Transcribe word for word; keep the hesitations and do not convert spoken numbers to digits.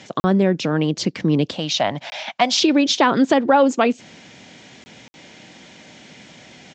on their journey to communication. And she reached out and said, Rose, my